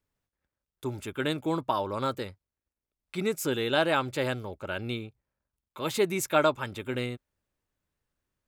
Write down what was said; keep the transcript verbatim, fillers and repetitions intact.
तुमचेकडेन कोण पावलो ना तें. कितें चलयलां रे आमच्या ह्या नोकरांनी. कशे दीस काडप हांचेकडेन?